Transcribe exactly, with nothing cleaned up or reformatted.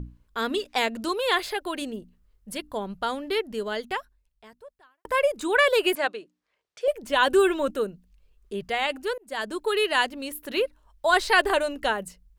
আমি একদমই আশা করিনি যে কম্পাউন্ডের দেওয়ালটা এত তাড়াতাড়ি জোড়া লেগে যাবে, ঠিক জাদুর মতন! এটা একজন জাদুকরী রাজমিস্ত্রির অসাধারণ কাজ।